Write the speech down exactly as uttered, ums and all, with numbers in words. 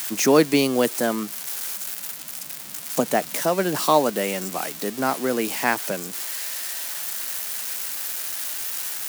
Enjoyed being with them. But that coveted holiday invite did not really happen.